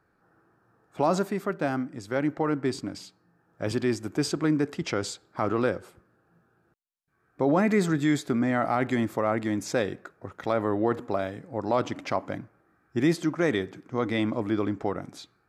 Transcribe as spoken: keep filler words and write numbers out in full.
Philosophy for them is very important business, as it is the discipline that teaches us how to live. But when it is reduced to mere arguing for arguing's sake, or clever wordplay, or logic chopping, it is degraded to a game of little importance.